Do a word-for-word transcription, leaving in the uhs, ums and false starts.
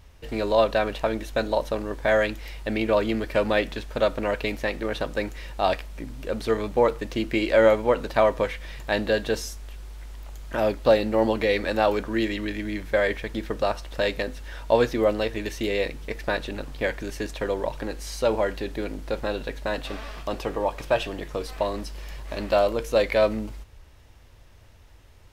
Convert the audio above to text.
taking a lot of damage, having to spend lots on repairing, and meanwhile Yumiko might just put up an Arcane Sanctum or something, uh, observe abort the T P, or abort the tower push, and uh, just uh, play a normal game, and that would really, really be very tricky for Blast to play against. Obviously we're unlikely to see an expansion here, because this is Turtle Rock, and it's so hard to do a defended expansion on Turtle Rock, especially when you're close spawns, and uh, looks like um,